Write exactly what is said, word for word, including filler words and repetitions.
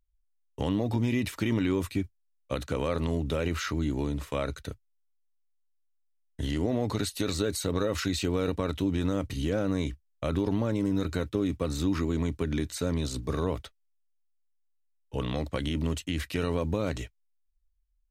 Он мог умереть в Кремлевке от коварно ударившего его инфаркта. Его мог растерзать собравшийся в аэропорту Бина пьяный, одурманенный наркотой и подзуживаемый подлецами сброд. Он мог погибнуть и в Кировабаде.